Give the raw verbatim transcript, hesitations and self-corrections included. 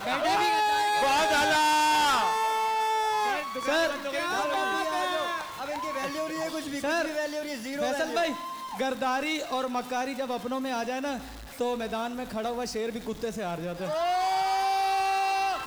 बहुत आला सर, अब इनकी वैल्यू नहीं है कुछ भी, कुछ भी वैल्यू नहीं है, जीरो। फैसल भाई, गरदारी और मक्कारी जब अपनों में आ जाए ना तो मैदान में खड़ा हुआ शेर भी कुत्ते से हार जाता है।